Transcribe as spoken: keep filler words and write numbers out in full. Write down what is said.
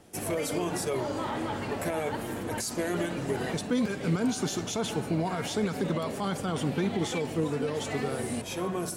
It's the first one, so we're kind of experimenting with it. It's been immensely successful from what I've seen. I think about five thousand people or so through the doors today. Showmaster